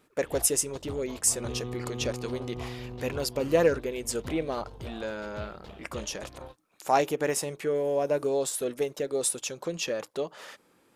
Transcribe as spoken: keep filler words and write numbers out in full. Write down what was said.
per qualsiasi motivo X non c'è più il concerto, quindi per non sbagliare organizzo prima il, il concerto. Fai che per esempio ad agosto, il venti agosto c'è un concerto,